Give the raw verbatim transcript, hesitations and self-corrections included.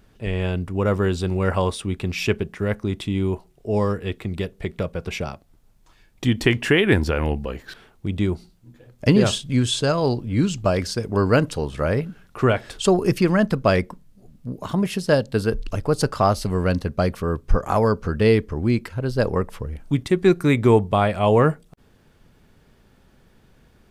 and whatever is in warehouse, we can ship it directly to you, or it can get picked up at the shop. Do you take trade-ins on old bikes? We do. Okay. And you, yeah. you sell used bikes that were rentals, right? Correct. So if you rent a bike, how much is that? Does it, like, what's the cost of a rented bike for per hour, per day, per week? How does that work for you? We typically go by hour.